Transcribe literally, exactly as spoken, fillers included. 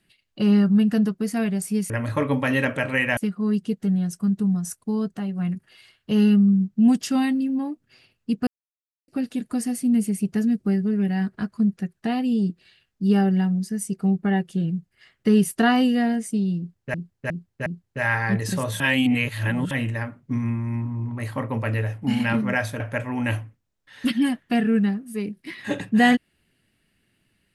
Eh, me encantó pues saber así La mejor compañera perrera. ese hobby que tenías con tu mascota y bueno, em, mucho ánimo y pues cualquier cosa si necesitas me puedes volver a, a contactar y, y hablamos así como para que te distraigas y, y Dale, pues sos Aine Janus y la mm, mejor compañera. Un abrazo a la perruna. perruna, sí. Dale.